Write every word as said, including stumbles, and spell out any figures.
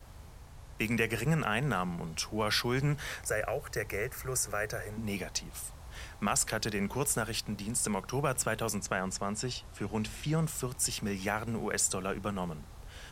Wegen der geringen Einnahmen und hoher Schulden sei auch der Geldfluss weiterhin negativ. Musk hatte den Kurznachrichtendienst im Oktober zweitausendzweiundzwanzig für rund vierundvierzig Milliarden U S-Dollar übernommen.